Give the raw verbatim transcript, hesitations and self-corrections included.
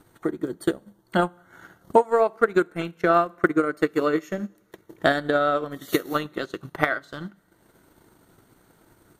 pretty good too. Now, overall, pretty good paint job, pretty good articulation. And uh, let me just get Link as a comparison.